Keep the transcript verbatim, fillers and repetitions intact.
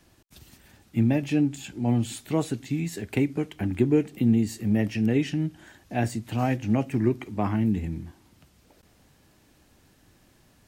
Imagined monstrosities capered and gibbered in his imagination as he tried not to look behind him.